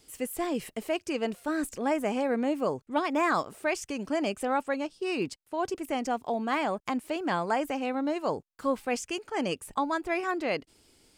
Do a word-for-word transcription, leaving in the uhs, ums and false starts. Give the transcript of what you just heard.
For safe, effective and fast laser hair removal. Right now, Fresh Skin Clinics are offering a huge forty percent off all male and female laser hair removal. Call Fresh Skin Clinics on one three hundred.